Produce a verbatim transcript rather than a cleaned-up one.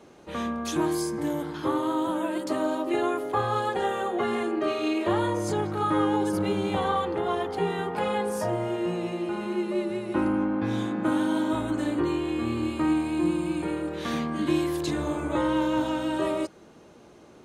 Trust the heart of your Father when the answer goes beyond what you can see. Bow the knee, lift your eyes.